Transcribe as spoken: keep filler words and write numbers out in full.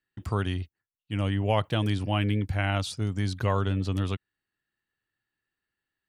pretty. You know, you walk down these winding paths through these gardens, and there's a